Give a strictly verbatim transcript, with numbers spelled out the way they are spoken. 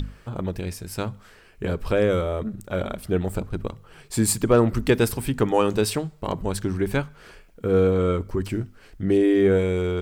à m'intéresser à ça. Et après, euh, à, à finalement faire prépa. C'est, c'était pas non plus catastrophique comme orientation par rapport à ce que je voulais faire, euh, quoique. Mais, euh,